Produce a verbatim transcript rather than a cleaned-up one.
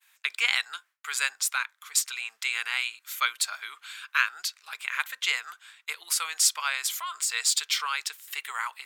again presents that crystalline D N A photo, and, like it had for Jim, it also inspires Francis to try to figure out